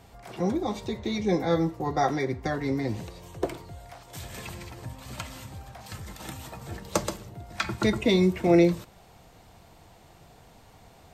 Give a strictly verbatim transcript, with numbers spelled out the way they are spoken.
And we're gonna stick these in the oven for about maybe thirty minutes. fifteen, twenty.